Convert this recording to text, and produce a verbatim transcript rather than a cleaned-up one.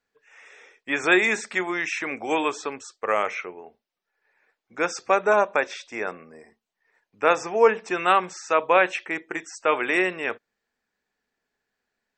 и заискивающим голосом спрашивал: «Господа почтенные, дозвольте нам с собачкой представление».